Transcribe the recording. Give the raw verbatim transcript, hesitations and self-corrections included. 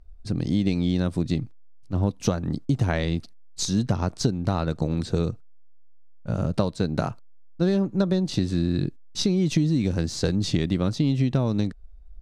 什么一零一那附近，然后转一台直达政大的公车，呃，到政大那边。那边其实信义区是一个很神奇的地方，信义区到那个